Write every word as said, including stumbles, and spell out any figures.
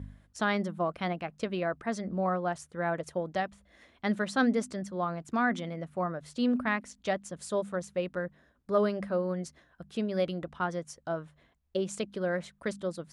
Signs of volcanic activity are present more or less throughout its whole depth, and for some distance along its margin in the form of steam cracks, jets of sulfurous vapor, blowing cones, accumulating deposits of acicular crystals of